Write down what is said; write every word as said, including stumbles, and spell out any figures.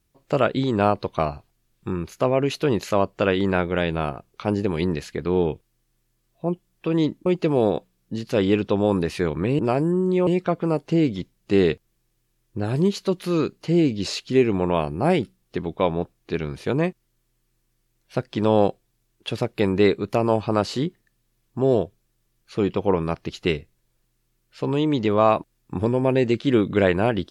たらいいなとか、うん、伝わる人に伝わったらいいなぐらいな感じでもいいんですけど、本当においても実は言えると思うんですよ。何を明確な定義って何一つ定義しきれるものはないって僕は思ってるんですよね。さっきの著作権で歌の話もそういうところになってきて、その意味ではモノマネできるぐらいな力